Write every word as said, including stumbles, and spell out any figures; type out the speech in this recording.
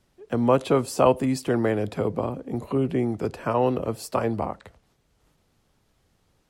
and much of southeastern Manitoba, including the town of Steinbach.